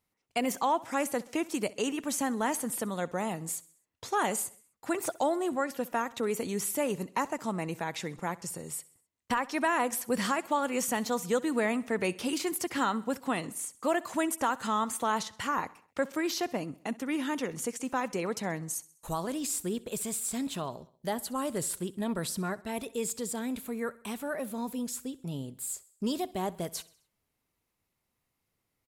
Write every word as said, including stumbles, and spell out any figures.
And is all priced at fifty to eighty percent less than similar brands. Plus, Quince only works with factories that use safe and ethical manufacturing practices. Pack your bags with high-quality essentials you'll be wearing for vacations to come with Quince. Go to quince.com slash pack for free shipping and three sixty-five day returns. Quality sleep is essential. That's why the Sleep Number Smart Bed is designed for your ever-evolving sleep needs. Need a bed that's